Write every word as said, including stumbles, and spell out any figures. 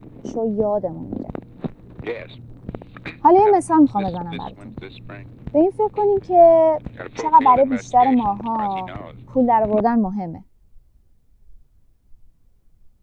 شو یادمون میره. حالا یه مثال میخوام بزنم براتون. به این فکر کنین که چقدر برای بیشتر ماها پول در آوردن مهمه.